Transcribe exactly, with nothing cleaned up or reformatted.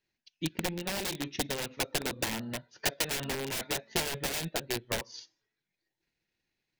I criminali gli uccidono il fratello Dan, scatenando una reazione violenta di Ross.